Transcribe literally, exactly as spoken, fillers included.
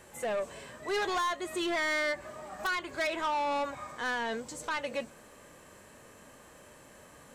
So we would love to see her find a great home, um, just find a good